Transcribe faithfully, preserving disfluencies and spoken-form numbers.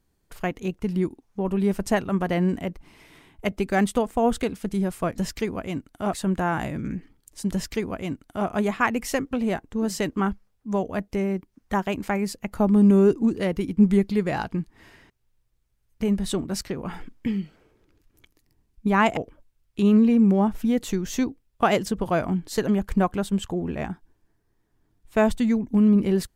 fra et ægte liv, hvor du lige har fortalt om, hvordan at, at det gør en stor forskel for de her folk, der skriver ind, og som der, øhm, som der skriver ind. Og, og jeg har et eksempel her, du har sendt mig, hvor at, øh, der rent faktisk er kommet noget ud af det i den virkelige verden. Det er en person, der skriver: Jeg er enlig mor fireogtyve syv og altid på røven, selvom jeg knokler som skolelærer. Første jul uden min elskede